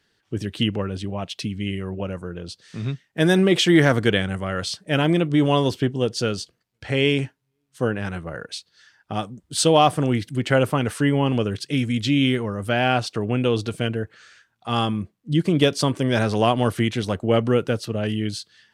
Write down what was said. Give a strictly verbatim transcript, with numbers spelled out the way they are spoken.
with your keyboard as you watch T V or whatever it is. Mm-hmm. And then make sure you have a good antivirus. And I'm going to be one of those people that says, pay for an antivirus. Uh, so often we, we try to find a free one, whether it's A V G or Avast or Windows Defender. Um, you can get something that has a lot more features like WebRoot. That's what I use.